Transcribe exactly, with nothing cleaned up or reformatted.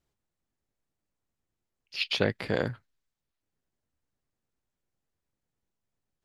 Ich checke.